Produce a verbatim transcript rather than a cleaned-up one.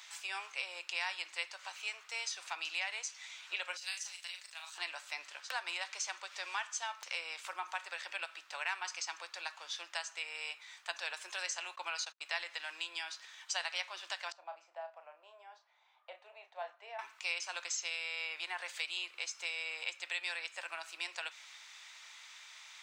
eh, que hay entre estos pacientes, sus familiares y los profesionales sanitarios que trabajan en los centros. Las medidas que se han puesto en marcha eh, forman parte, por ejemplo, de los pictogramas que se han puesto en las consultas de tanto de los centros de salud como de los hospitales de los niños, o sea, en aquellas consultas que van a ser más visitadas por los niños. El Tour Virtual T E A, que es a lo que se viene a referir este, este premio, este reconocimiento a los